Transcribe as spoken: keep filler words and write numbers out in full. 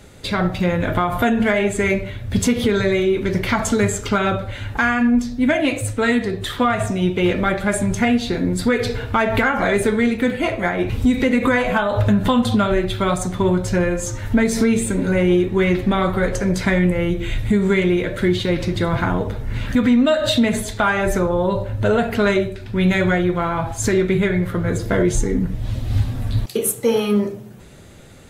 Champion of our fundraising, particularly with the Catalyst Club, and you've only exploded twice, Nivi, at my presentations, which I gather is a really good hit rate. You've been a great help and font of knowledge for our supporters, most recently with Margaret and Tony, who really appreciated your help. You'll be much missed by us all, but luckily we know where you are, so you'll be hearing from us very soon. It's been